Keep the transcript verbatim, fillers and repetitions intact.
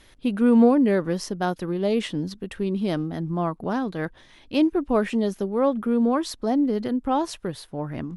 He grew more nervous about the relations between him and Mark Wilder in proportion as the world grew more splendid and prosperous for him.